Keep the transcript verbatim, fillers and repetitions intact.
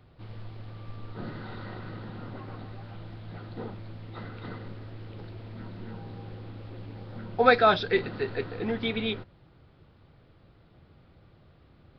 Oh my gosh, a, a, a new D V D.